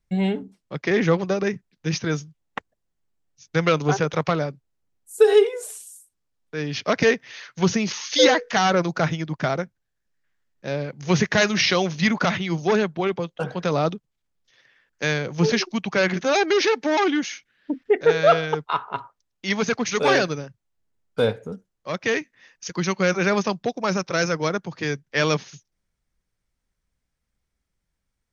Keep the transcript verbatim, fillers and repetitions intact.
Uhum. Ok, joga um dado aí. Destreza. Lembrando, você é atrapalhado. Seis. Seis. Ok. Você enfia a cara no carrinho do cara. É, você cai no chão, vira o carrinho, voa repolho pra tudo quanto é lado. É, você escuta o cara gritando, ah, meus repolhos! É, e você continua certo. correndo, né? Certo. Ok. Você continua correndo, já você tá um pouco mais atrás agora, porque ela